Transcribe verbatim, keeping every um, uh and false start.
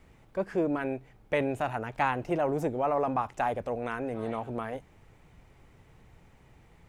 ก็คือมันเป็นสถานการณ์ที่เรารู้สึกว่าเราลำบากใจกับตรงนั้นอย่างนี้เนาะคุณไม้